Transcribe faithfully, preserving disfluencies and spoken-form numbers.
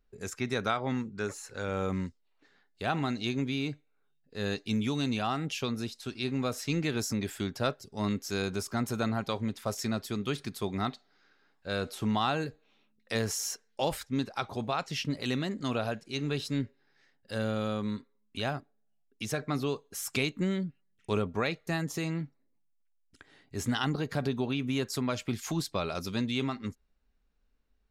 Es geht ja darum, dass ähm, ja, man irgendwie äh, in jungen Jahren schon sich zu irgendwas hingerissen gefühlt hat und äh, das Ganze dann halt auch mit Faszination durchgezogen hat. Äh, zumal es oft mit akrobatischen Elementen oder halt irgendwelchen, ähm, ja, ich sag mal so, Skaten oder Breakdancing ist eine andere Kategorie wie jetzt zum Beispiel Fußball. Also wenn du jemanden